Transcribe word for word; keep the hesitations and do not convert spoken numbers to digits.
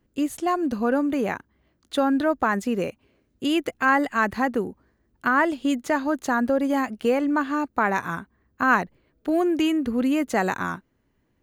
ᱤᱥᱞᱟᱢ ᱫᱷᱚᱨᱚᱢ ᱨᱮᱭᱟᱜ ᱪᱚᱱᱫᱨᱚ ᱯᱟᱸᱡᱤᱨᱮ, ᱤᱫᱽ ᱟᱞᱼᱟᱫᱷᱟ ᱫᱩ ᱟᱞᱼᱦᱤᱡᱡᱟᱦ ᱪᱟᱸᱫᱳ ᱨᱮᱭᱟᱜ ᱜᱮᱞ ᱢᱟᱦᱟ ᱯᱟᱲᱟᱜᱼᱟ ᱟᱨ ᱯᱩᱱ ᱫᱤᱱ ᱫᱷᱩᱨᱤᱭᱟᱹ ᱪᱟᱞᱟᱜᱼᱟ ᱾